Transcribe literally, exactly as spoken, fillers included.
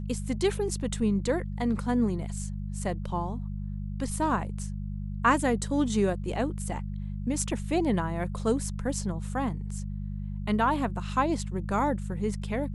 "It's the difference between dirt and cleanliness," said Paul. "Besides, as I told you at the outset, Mister Finn and I are close personal friends, and I have the highest regard for his character